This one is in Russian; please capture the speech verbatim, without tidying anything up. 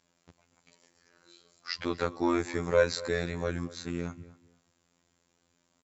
Что такое февральская революция?